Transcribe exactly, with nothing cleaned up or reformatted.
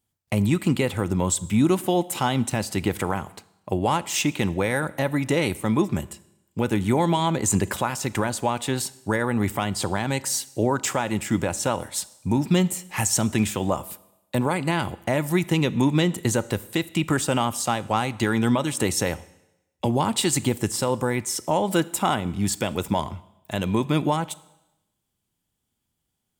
And you can get her the most beautiful time-tested gift around, a watch she can wear every day from Movement. Whether your mom is into classic dress watches, rare and refined ceramics, or tried and true bestsellers, Movement has something she'll love. And right now, everything at Movement is up to fifty percent off site-wide during their Mother's Day sale. A watch is a gift that celebrates all the time you spent with mom, and a Movement watch